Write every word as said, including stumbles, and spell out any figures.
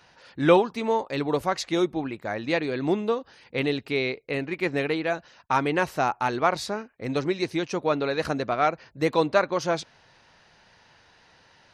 Lo último, el burofax que hoy publica el diario El Mundo, en el que Enríquez Negreira amenaza al Barça en dos mil dieciocho, cuando le dejan de pagar, de contar cosas